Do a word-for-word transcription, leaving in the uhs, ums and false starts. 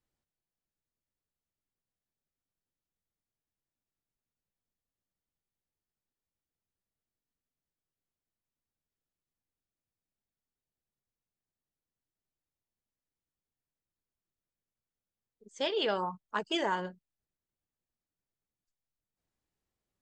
¿En serio? ¿A qué edad?